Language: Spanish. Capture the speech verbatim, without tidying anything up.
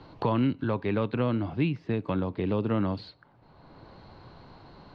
con lo que el otro nos dice, con lo que el otro nos